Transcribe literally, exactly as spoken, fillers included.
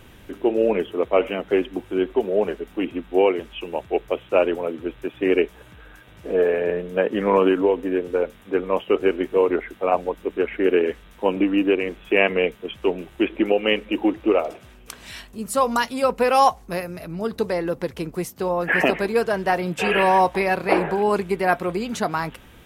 del comune, sulla pagina Facebook del comune, per cui chi vuole insomma può passare una di queste sere eh, in, in uno dei luoghi del, del nostro territorio. Ci farà molto piacere condividere insieme questo, questi momenti culturali. Insomma, io però è eh, molto bello perché in questo, in questo periodo andare in giro per i borghi della provincia, ma anche